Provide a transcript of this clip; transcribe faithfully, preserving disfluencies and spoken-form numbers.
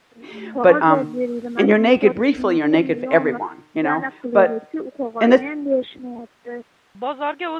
Well, but um, and you're naked briefly, you're naked for everyone, you know. But and the